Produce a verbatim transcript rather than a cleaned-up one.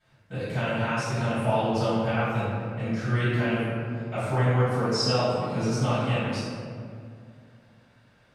That kind of has to kind of follow its own path and and create kind of a framework for itself because it's not him.